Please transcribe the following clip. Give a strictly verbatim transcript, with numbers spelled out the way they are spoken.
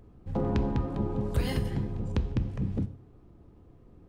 Grip.